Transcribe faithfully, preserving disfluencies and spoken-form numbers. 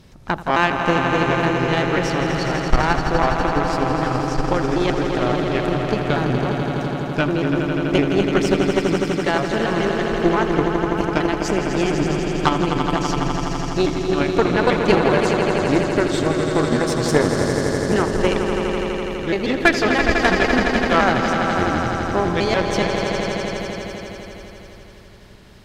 A parte determinare persone sono quatro personas por día practicando. También de diez personas certificadas, solamente cuatro están accediendo a meditación. Y no es por una cuestión de diez personas por día se hacer. No, de, de diez personas que están certificadas con V I H.